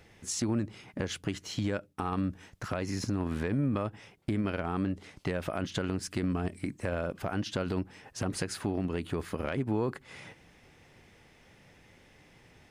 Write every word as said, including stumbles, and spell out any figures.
Er spricht hier am dreißigsten November im Rahmen der, Veranstaltungsgeme- der Veranstaltung Samstagsforum Regio Freiburg.